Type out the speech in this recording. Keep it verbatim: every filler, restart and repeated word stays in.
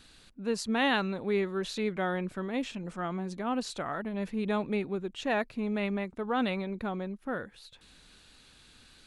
This man that we've received our information from has got to start, and if he don't meet with a check, he may make the running and come in first.